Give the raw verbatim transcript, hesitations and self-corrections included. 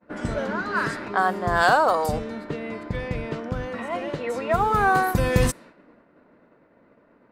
I know. And here we are.